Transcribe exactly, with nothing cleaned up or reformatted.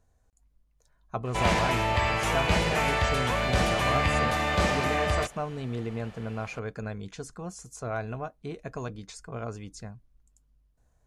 Образование, профессиональное обучение и инновации являются основными элементами нашего экономического, социального и экологического развития.